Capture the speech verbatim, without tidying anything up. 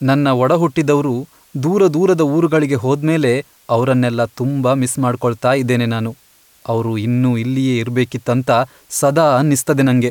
ನನ್ನ ಒಡಹುಟ್ಟಿದವ್ರು ದೂರ ದೂರದ ಊರುಗಳಿಗೆ ಹೋದ್ಮೇಲೆ ಅವ್ರನ್ನೆಲ್ಲ ತುಂಬಾ ಮಿಸ್ ಮಾಡ್ಕೊಳ್ತಾ ಇದ್ದೇನೆ ನಾನು. ಅವ್ರು ಇನ್ನೂ ಇಲ್ಲಿಯೇ ಇರ್ಬೇಕಿತ್ತಂತ ಸದಾ ಅನ್ನಿಸ್ತದೆ ನಂಗೆ.